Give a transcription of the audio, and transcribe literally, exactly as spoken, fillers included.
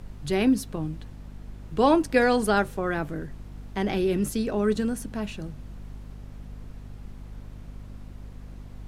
James Bond. Bond Girls Are Forever. An A M C original special.